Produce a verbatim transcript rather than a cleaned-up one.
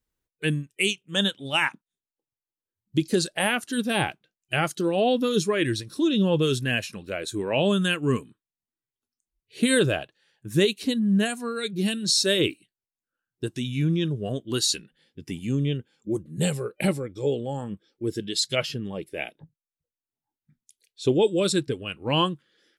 an eight-minute lap. Because after that, after all those writers, including all those national guys who are all in that room, hear that, they can never again say that the union won't listen, that the union would never, ever go along with a discussion like that. So what was it that went wrong?